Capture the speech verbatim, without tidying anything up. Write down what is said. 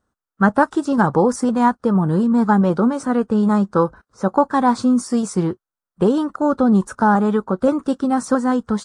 また生地が防水であっても縫い目が目止めされていないと、そこから浸水する。レインコートに使われる古典的な素材とし